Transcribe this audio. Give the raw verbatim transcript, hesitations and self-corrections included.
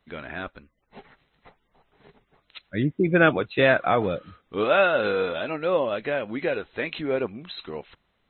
going to happen. Are you keeping up with chat? I wasn't. Well, uh, I don't know. I got we got a thank you out of Moose Girl